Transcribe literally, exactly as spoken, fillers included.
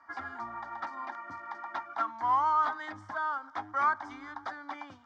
The morning sun brought you to me.